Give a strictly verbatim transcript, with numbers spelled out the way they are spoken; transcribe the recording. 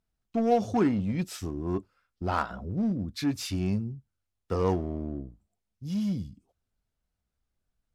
多会于此，览物之情，得无异乎？